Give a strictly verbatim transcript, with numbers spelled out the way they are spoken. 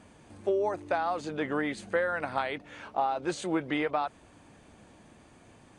four thousand degrees Fahrenheit. Uh, this would be about